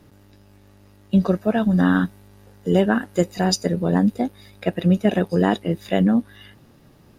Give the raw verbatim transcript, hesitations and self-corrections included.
Incorpora una leva detrás del volante que permite regular el freno